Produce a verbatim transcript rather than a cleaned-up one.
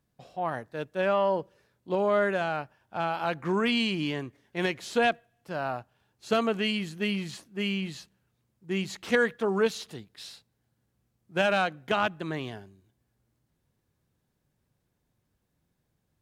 heart, that they'll, Lord, uh, uh, agree and, and accept uh, some of these, these, these, these characteristics that uh, God demands.